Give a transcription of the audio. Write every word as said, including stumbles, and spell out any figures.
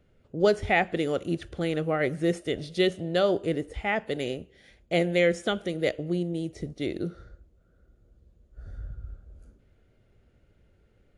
what's happening on each plane of our existence. Just know it is happening, and there's something that we need to do.